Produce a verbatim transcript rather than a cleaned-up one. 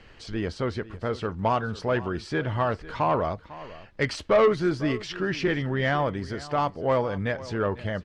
Associate Professor of Modern Slavery, Siddharth Kara, exposes the excruciating realities that Stop Oil and Net Zero campaigns